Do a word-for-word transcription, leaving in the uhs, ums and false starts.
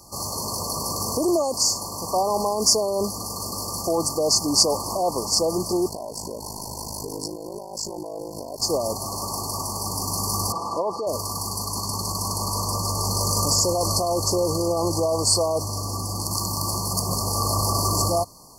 pretty much, if I don't mind saying, Ford's best diesel ever. seven three power stroke. It was an International motor, that's right. Okay. Let's set up the tire tread here on the driver's side.